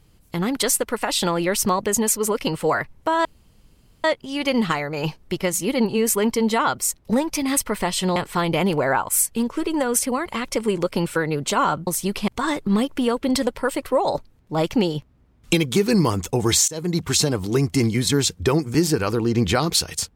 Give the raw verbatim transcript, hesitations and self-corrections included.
And I'm just the professional your small business was looking for. But, but you didn't hire me because you didn't use LinkedIn Jobs. LinkedIn has professionals you can't find anywhere else, including those who aren't actively looking for a new job you can, but might be open to the perfect role, like me. In a given month, over seventy percent of LinkedIn users don't visit other leading job sites.